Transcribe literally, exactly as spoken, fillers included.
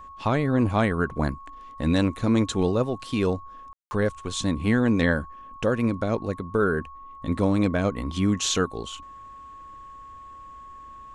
Higher and higher it went, and then coming to a level keel, the craft was sent here and there, darting about like a bird, and going about in huge circles.